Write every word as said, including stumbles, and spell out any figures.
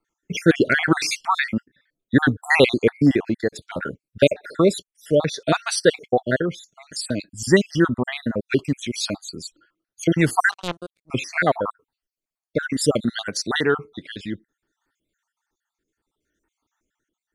the Irish Spring, your day immediately gets better. That crisp, fresh, unmistakable Irish Spring scent zings your brain and awakens your senses. So when you finally get in the shower, thirty-seven minutes later, because you